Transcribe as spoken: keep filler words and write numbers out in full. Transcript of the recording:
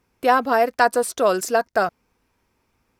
त्या भायर ताचो स्टॉल्स लागता.